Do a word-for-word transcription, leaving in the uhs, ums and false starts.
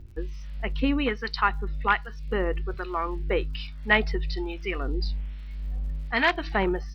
A kiwi is a type of flightless bird with a long beak, native to New Zealand. Another famous